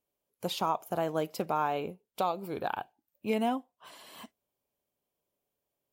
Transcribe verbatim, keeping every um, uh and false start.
the shop that I like to buy dog food at, you know?